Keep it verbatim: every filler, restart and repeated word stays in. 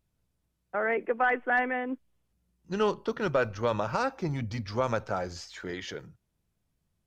All right. Goodbye, Simon. You know, talking about drama, how can you de-dramatize a situation?